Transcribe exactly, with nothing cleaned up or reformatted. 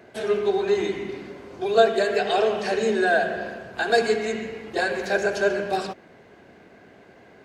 sürüldüğünü, bunlar kendi arın teriyle emek edip kendi terzetlerini baktı.